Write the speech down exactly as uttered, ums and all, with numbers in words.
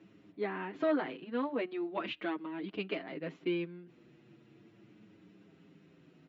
Yeah, so like, you know, when you watch drama, you can get like the same